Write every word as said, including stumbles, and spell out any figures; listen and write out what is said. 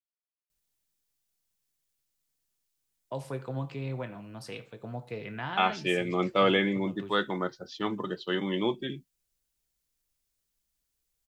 ¿O fue como que, bueno, no sé, fue como que nada? Así es, no entablé ningún tipo de conversación porque soy un inútil.